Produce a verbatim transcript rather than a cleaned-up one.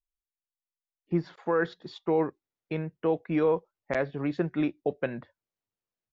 His first store in Tokyo has recently opened.